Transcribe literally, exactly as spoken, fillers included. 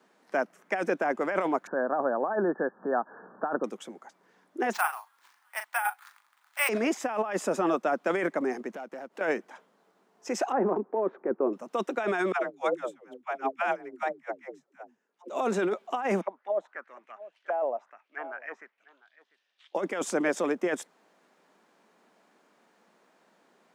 että käytetäänkö veronmaksajien rahoja laillisesti ja tarkoituksenmukaisesti. Ne sanoo, että ei missään laissa sanota, että virkamiehen pitää tehdä töitä. Siis aivan posketonta. Totta kai mä ymmärrän, kun oikeusasiamies painaa päälle, niin kaikkia keksitään. Mutta on se nyt aivan posketonta tällaista mennä esittämään. Oikeusasiamies oli tietysti